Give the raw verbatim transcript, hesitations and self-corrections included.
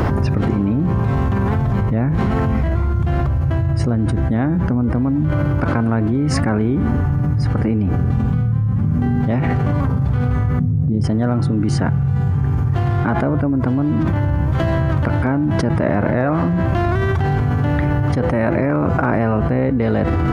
seperti ini ya. Selanjutnya teman-teman tekan lagi sekali seperti ini ya, biasanya langsung bisa. Atau teman-teman tekan C T R L C T R L A L T delete